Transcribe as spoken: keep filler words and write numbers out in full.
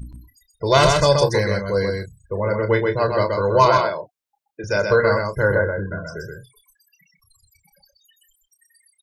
The last console game I played, the one I've been waiting to talk about for a while, is that Burnout Paradise Remastered.